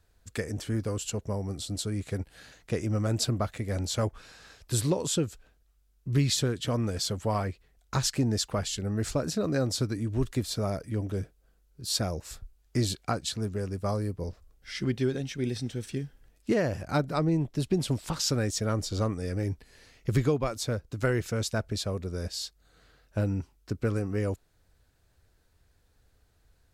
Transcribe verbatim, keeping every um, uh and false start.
getting through those tough moments until you can get your momentum back again. So there's lots of research on this of why asking this question and reflecting on the answer that you would give to that younger self is actually really valuable. Should we do it then? Should we listen to a few? Yeah, I, I mean, there's been some fascinating answers, haven't there? I mean, if we go back to the very first episode of this and the brilliant Rio.